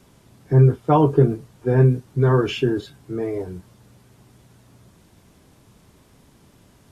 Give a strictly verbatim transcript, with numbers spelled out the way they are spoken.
And the falcon then nourishes man.